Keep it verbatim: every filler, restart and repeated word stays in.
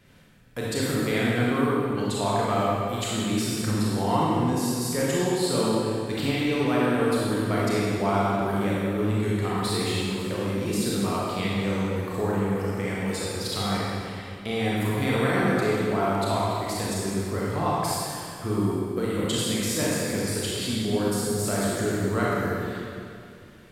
A different band member will talk about each release as it comes along in this schedule. So the Candy liner notes were written by David Wild, where he had a really good conversation with Elliot Easton about Candy and recording where the band was at this time. And for Panorama, David Wild talked extensively with Greg Hawkes, who, but you know, it just makes sense because it's such a keyboard synthesizer-driven record.